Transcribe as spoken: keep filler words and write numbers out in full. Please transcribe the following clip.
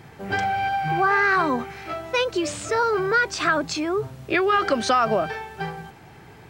Wow! Thank you so much, Hao-Chu. You're welcome, Sagwa.